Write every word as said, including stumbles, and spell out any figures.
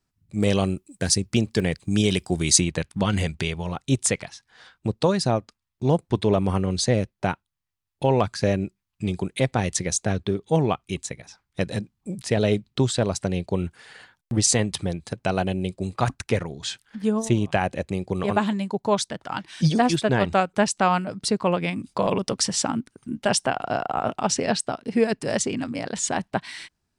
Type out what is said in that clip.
meillä on tässä pinttyneet mielikuvia siitä, että vanhempi ei voi olla itsekäs. Mutta toisaalta lopputulemahan on se, että ollakseen niin kuin epäitsekäs täytyy olla itsekäs. Et, et siellä ei tule sellaista niin kuin resentment, tällainen niin kuin katkeruus Joo. siitä, että, että niin kuin on... Ja vähän niin kuin kostetaan. Ju, tästä, tota, tästä on psykologin koulutuksessa on tästä asiasta hyötyä siinä mielessä, että